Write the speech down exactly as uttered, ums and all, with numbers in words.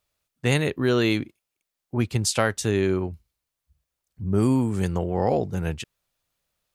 then it really, we can start to move in the world in a